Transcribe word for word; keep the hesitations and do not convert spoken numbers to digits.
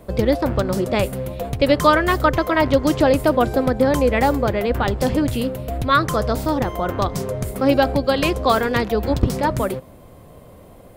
संपन्न होता है। तेबे कोरोना कटकणा जोगु चलित वर्ष मध्य निराडंबर रे पालित हेउची मां को दशहरा पर्व। कहिबाकु गले कोरोना जोगु फिका पड़ी